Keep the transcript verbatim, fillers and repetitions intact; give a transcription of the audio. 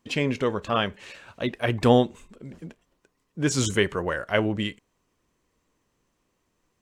changed over time. I, I don't, this is vaporware. I will be